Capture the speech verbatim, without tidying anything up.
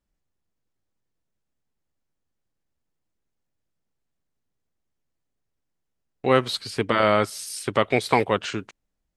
Ouais, parce que c'est pas, c'est pas constant, quoi. Tu,